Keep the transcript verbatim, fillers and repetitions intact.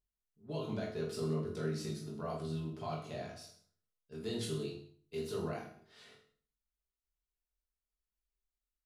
Welcome back to episode number thirty-six of the Bravo Zulu podcast. Eventually, it's a wrap.